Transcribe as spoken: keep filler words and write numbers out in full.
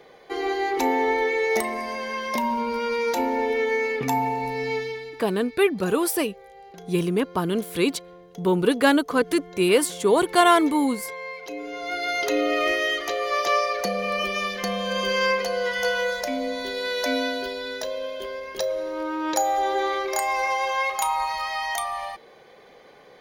کنن پیٹھ بھروسے ییٚلہ مےٚ پنن فرٛج بوٚمبررٕ گنہٕ کھۄتہٕ تیز شور کران بوٗز۔